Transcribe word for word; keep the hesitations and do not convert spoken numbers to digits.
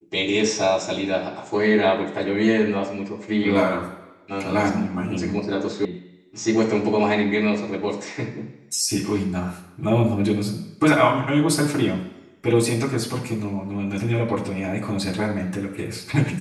pereza salir a- afuera porque está lloviendo, hace mucho frío. Claro, No, no, no, sé claro, me no sé cómo imagino. será tu ciudad. Sí cuesta un poco más en invierno hacer deporte. Sí, uy, no, no, no, yo no sé. Pues a mí me gusta el frío, pero siento que es porque no, no, no he tenido la oportunidad de conocer realmente lo que es.